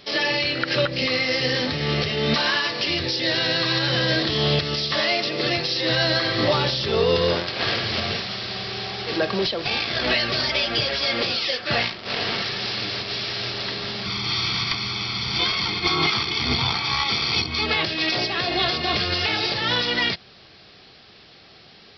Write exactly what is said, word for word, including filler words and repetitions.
Same cooking in my kitchen. Strange affliction, wash your. Ma come siamo? Everybody gives you piece of crap.